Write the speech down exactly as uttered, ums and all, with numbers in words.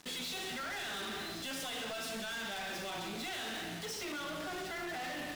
If she shifted around, just like the Western Diamondback was watching Jim, this female would kind of turn her head